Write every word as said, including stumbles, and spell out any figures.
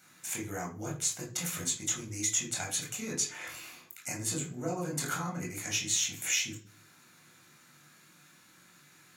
figure out what's the difference between these two types of kids. And this is relevant to comedy because she's, she, she